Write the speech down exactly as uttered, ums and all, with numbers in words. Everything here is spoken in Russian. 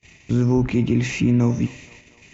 звуки дельфинов